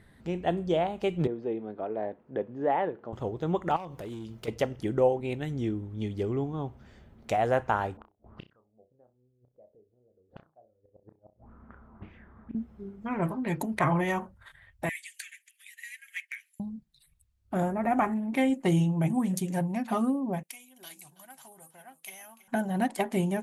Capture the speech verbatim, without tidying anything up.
cái đánh giá cái điều gì mà gọi là định giá được cầu thủ tới mức đó không? Tại vì cả trăm triệu đô nghe nó nhiều nhiều dữ luôn không? Cả gia tài. Nó là vấn đề cung cầu đây không? Tại những câu lạc bộ như thế nó hoạt động, ờ, nó đã banh cái tiền bản quyền truyền hình các thứ và cái lợi nhuận của nó thu được là rất cao, nên là nó trả tiền cho